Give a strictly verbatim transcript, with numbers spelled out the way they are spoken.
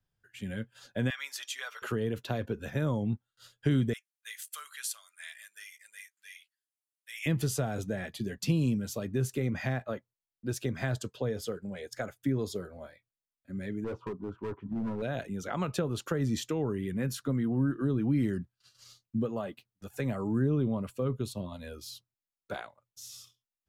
you know, and that means that you have a creative type at the helm who they, they focus on that and they, and they, they, they emphasize that to their team. It's like, this game had like, this game has to play a certain way. It's got to feel a certain way. And maybe that's what this work could do with that. He's like, I'm going to tell this crazy story and it's going to be re- really weird. But like the thing I really want to focus on is balance.